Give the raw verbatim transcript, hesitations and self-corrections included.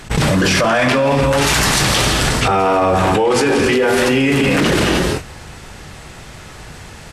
And the triangle, uh, what was it, B F D?